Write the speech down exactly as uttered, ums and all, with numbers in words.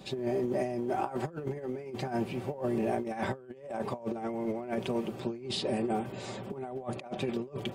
And, and I've heard them here many times before. And I mean, I heard it. I called nine one one. I told the police. And uh, when I walked out there to look, the